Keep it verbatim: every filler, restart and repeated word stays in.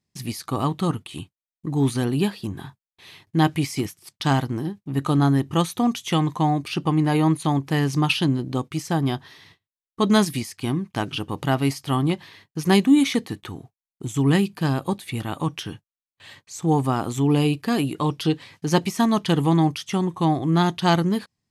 Nazwisko autorki Guzel Jachina. Napis jest czarny, wykonany prostą czcionką przypominającą te z maszyny do pisania. Pod nazwiskiem, także po prawej stronie, znajduje się tytuł Zulejka otwiera oczy. Słowa Zulejka i oczy zapisano czerwoną czcionką na czarnych,